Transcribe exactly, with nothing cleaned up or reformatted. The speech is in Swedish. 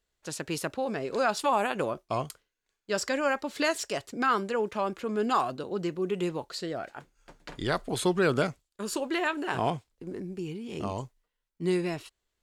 jag ska pissa på mig. Och jag svarar då, ja. jag ska röra på fläsket, med andra ord ta en promenad, och det borde du också göra. Ja, och så blev det. Och så blev det. Ja. Birging, ja. nu efter